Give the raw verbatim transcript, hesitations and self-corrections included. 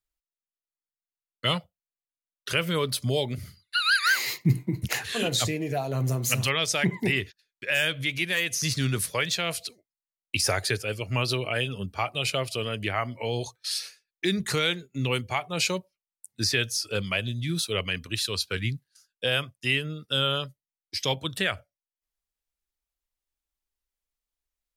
Ja. Treffen wir uns morgen. Und dann stehen die da alle am Samstag. Am Donnerstag, nee. äh, wir gehen ja jetzt nicht nur eine Freundschaft, ich sag's jetzt einfach mal so ein, und Partnerschaft, sondern wir haben auch in Köln einen neuen Partnershop. Das ist jetzt äh, meine News oder mein Bericht aus Berlin. Äh, den äh, Staub und Teer.